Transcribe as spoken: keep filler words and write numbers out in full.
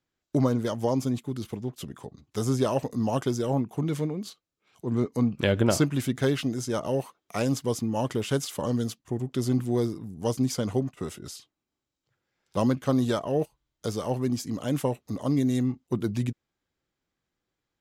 um ein wahnsinnig gutes Produkt zu bekommen. Das ist ja auch, ein Makler ist ja auch ein Kunde von uns. Und, und ja, genau. Simplification ist ja auch eins, was ein Makler schätzt, vor allem wenn es Produkte sind, wo er, was nicht sein Home-Turf ist. Damit kann ich ja auch, also auch wenn ich es ihm einfach und angenehm oder digital